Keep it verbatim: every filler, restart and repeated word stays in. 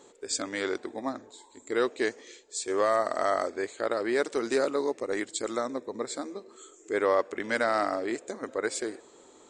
de San Miguel de Tucumán. Y creo que se va a dejar abierto el diálogo para ir charlando, conversando, pero a primera vista me parece